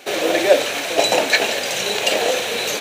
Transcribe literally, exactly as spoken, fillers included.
Pretty good.